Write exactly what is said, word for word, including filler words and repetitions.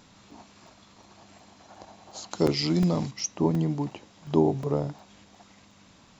скажи нам что нибудь доброе